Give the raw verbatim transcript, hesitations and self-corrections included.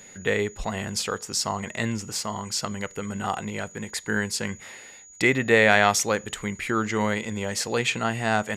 Day plan starts the song and ends the song, summing up the monotony I've been experiencing. Day to day, I oscillate between pure joy in the isolation I have and